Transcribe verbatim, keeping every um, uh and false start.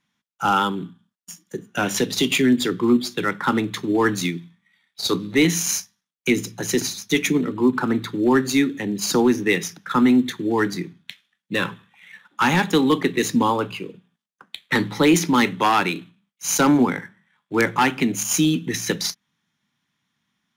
um, uh, substituents or groups that are coming towards you. So this is a substituent or group coming towards you, and so is this, coming towards you. Now, I have to look at this molecule and place my body somewhere where I can see the substituent